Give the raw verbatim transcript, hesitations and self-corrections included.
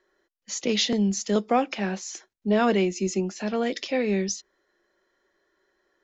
The station still broadcasts, nowadays using satellite carriers.